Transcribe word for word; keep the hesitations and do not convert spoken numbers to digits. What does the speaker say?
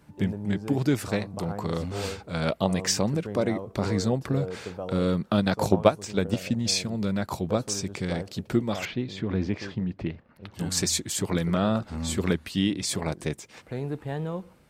Mais, mais pour de vrai, donc euh, euh, un Alexander par, par exemple, euh, un acrobate, la définition d'un acrobate, c'est que, qu'il peut marcher sur les extrémités. Donc c'est sur les mains, sur les pieds et sur la tête.